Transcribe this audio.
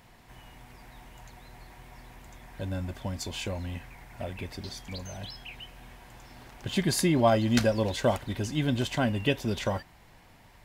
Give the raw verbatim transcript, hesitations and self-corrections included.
And then the points will show me how to get to this little guy. But you can see why you need that little truck, because even just trying to get to the truck